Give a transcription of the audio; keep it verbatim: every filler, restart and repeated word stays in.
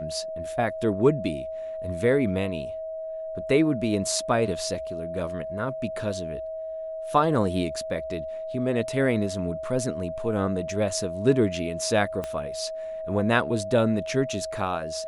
In fact, there would be, and very many. But they would be in spite of secular government, not because of it. Finally, he expected, humanitarianism would presently put on the dress of liturgy and sacrifice, and when that was done, the Church's cause,